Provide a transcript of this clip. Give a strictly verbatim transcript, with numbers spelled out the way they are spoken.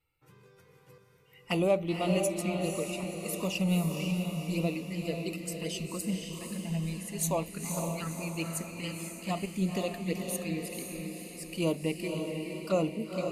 Hello everyone, let's see the question. इस question में हमें ये वाली एल्जेब्रिक एक्सप्रेशन को सिंप्लीफाई करना है, हमें इसे सॉल्व करना है। हम यहाँ पे देख सकते हैं कि यहाँ पे तीन तरह के ब्रैकेट्स का यूज़ किया गया है, स्क्वायर ब्रैकेट, कर्ल ब्रैकेट